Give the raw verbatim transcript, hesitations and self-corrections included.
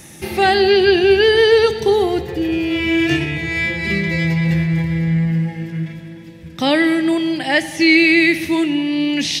فالقطن قرن أسيف